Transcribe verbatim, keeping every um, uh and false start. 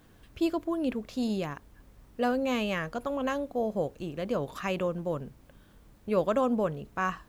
พี่ก็พูดงี้ทุกทีอ่ะแล้วไงอ่ะก็ต้องมานั่งโกหกอีกแล้วเดี๋ยวใครโดนบ่นโยก็โดนบ่นอีกปะ